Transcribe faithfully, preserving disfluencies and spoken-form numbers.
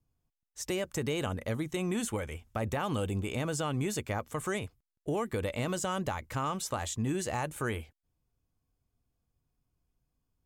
Stay up to date on everything newsworthy by downloading the Amazon Music app for free or go to amazon.com slash news ad free.